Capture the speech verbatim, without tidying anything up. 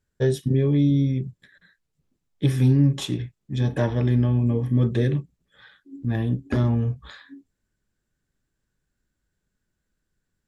dois mil e vinte já estava ali no novo modelo, né? Então,